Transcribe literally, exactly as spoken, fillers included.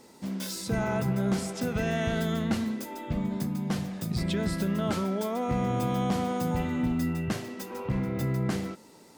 Sadness to them is just another word.